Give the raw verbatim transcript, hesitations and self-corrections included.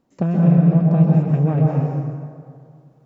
Time I have no time with my wife.